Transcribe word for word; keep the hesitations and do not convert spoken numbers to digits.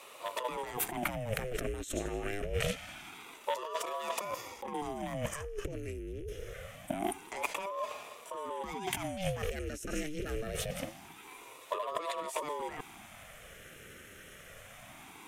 Bagian dasarnya hilang dari situ.